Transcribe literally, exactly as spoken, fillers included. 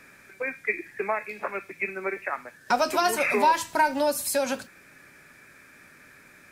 списки і всіма іншими подібними речами. А от вас, що... ваш прогноз все ж...